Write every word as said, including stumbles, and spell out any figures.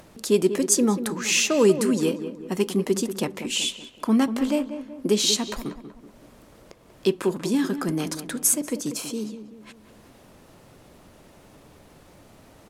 qui est des petits manteaux chauds et douillets avec une petite capuche, qu'on appelait des chaperons. Et pour bien reconnaître toutes ces petites filles,